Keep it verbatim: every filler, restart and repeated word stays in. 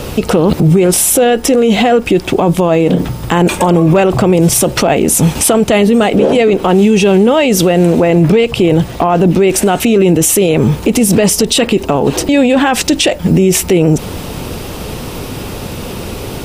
will certainly help you to avoid an unwelcome surprise. Sometimes we might be hearing unusual noise when, when braking, or the brakes not feeling the same. It is best to check it out. You, you have to check these things.